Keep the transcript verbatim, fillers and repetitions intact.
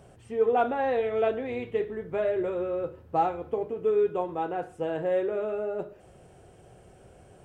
Sur la mer, la nuit est plus belle, partons tous deux dans ma nacelle.